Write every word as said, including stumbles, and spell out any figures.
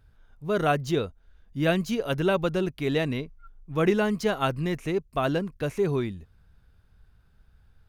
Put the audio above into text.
व राज्य यांची अदलाबदल केल्याने वडिलांच्या आज्ञेचे पालन कसे होईल.